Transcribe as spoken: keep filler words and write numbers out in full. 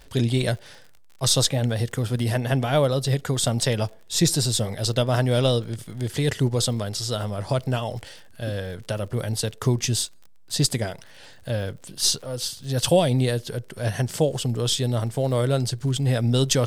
brillere, og så skal han være head coach, fordi han, han var jo allerede til head coach samtaler sidste sæson. Altså der var han jo allerede ved, ved flere klubber, som var interesseret. Han var et hot navn, øh, da der blev ansat coaches sidste gang. Øh, så, jeg tror egentlig, at, at, at han får, som du også siger, når han får nøglerne til bussen her med Josh